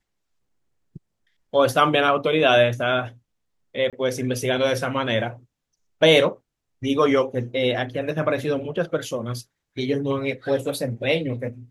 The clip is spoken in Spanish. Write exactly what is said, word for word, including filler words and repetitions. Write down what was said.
o están bien las autoridades, están eh, pues investigando de esa manera. Pero digo yo que eh, aquí han desaparecido muchas personas y ellos no han puesto ese empeño que